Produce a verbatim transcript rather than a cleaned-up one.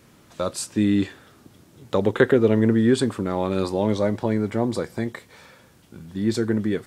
that's the double kicker that I'm going to be using from now on. And as long as I'm playing the drums, I think these are going to be it